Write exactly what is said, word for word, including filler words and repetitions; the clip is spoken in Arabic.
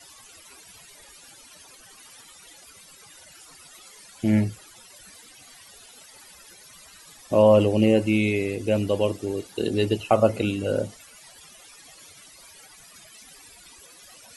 مم. اه الأغنية دي جامدة برضو، بت- بتحرك ال...